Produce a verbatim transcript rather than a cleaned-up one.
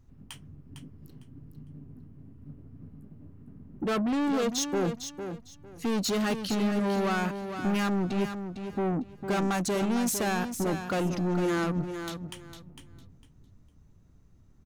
W H O fiji hakkilinowa nyamdiku ga majalisa moggal duniyaru.